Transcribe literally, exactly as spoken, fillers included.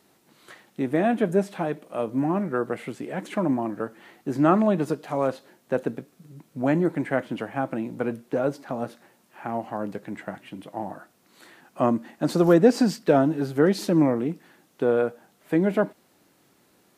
The advantage of this type of monitor versus the external monitor is not only does it tell us that the, when your contractions are happening, but it does tell us how hard the contractions are. Um, and so the way this is done is very similarly. The fingers are